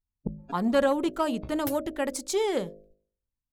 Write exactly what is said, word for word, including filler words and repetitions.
அந்த ரவுடிக்கா இத்தனை ஓட்டு கிடைச்சிச்சு?